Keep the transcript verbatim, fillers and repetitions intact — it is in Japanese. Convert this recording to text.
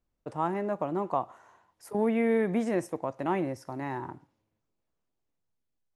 大変だから、なんか、そういうビジネスとかってないんですかね？